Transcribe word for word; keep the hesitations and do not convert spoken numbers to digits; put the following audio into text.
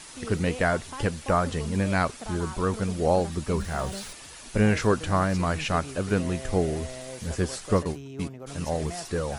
could make out, he kept dodging in and out through the broken wall of the goat house. But in a short time my shot evidently told, as his struggle ceased and all was still.